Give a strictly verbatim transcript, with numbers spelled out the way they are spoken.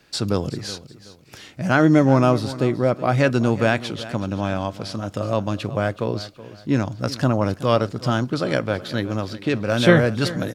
disabilities. And I remember when I was a state rep, I had the no-vaxxers come into my office, and I thought, oh, a bunch of wackos. You know, that's kind of what I thought at the time, because I got vaccinated when I was a kid, but I never sure. had this many.